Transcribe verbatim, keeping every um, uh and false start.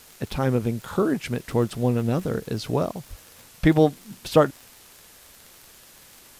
a time of encouragement towards one another as well. People start